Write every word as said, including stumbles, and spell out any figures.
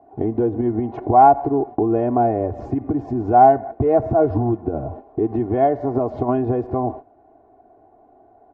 Em dois mil e vinte e quatro, o lema é: se precisar, peça ajuda. E diversas ações já estão